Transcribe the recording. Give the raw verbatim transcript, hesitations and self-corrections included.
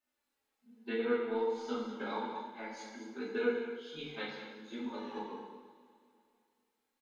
There was some doubt as to whether he had consumed alcohol.